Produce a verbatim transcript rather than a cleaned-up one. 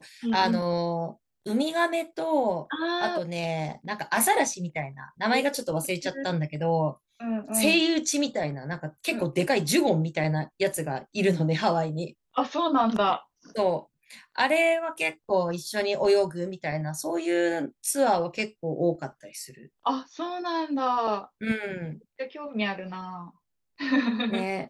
あうんうん。の、ウミガメと、ああとね、なんかアザラシみたいな、名前がちょっと忘れちゃったんだけど、うんうん。セイウチみたいな、なんか結構うん。でかいジュゴンみたいなやつがいるのね、ハワイに。あ、そうなんだ。そう。あれは結構一緒に泳ぐみたいな、そういうツアーは結構多かったりする。あ、そうなんだ。うん。めっちゃ興味あるな。ね。